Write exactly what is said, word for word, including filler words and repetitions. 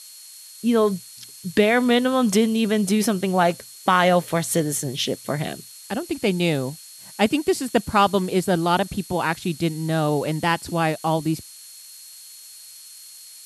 you know, bare minimum didn't even do something like file for citizenship for him. I don't think they knew. I think this is the problem, is a lot of people actually didn't know, and that's why all these